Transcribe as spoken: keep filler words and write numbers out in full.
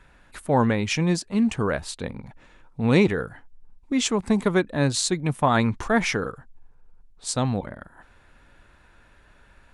formation is interesting. Later, we shall think of it as signifying pressure somewhere.